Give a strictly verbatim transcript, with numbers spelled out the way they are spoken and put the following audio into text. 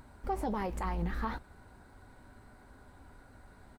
ก็สบายใจนะคะ